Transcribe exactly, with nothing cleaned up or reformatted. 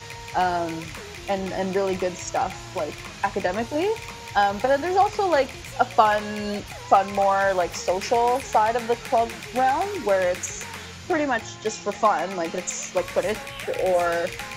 um, and and really good stuff like academically. Um, but then there's also like a fun, fun more like social side of the club realm where it's pretty much just for fun, like it's like Quidditch or